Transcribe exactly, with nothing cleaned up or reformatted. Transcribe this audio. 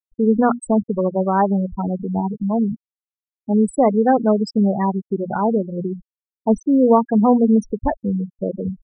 He was not sensible of arriving upon a dramatic moment, and he said, without noticing her attitude of either lady, "I see you walking home with Mister Putney, Miss Kilburn."